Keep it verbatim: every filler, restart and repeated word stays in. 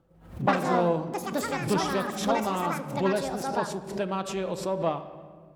Bardzo doświadczona w bolesny sposób w temacie osoba